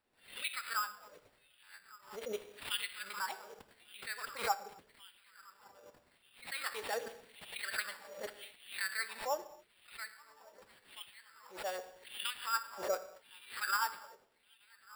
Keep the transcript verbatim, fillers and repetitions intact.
We took it on. This is funded from mid-May. So what's we got? You see that there's those particular treatment that's uh, very uniform. There's a nice type. We've got quite large.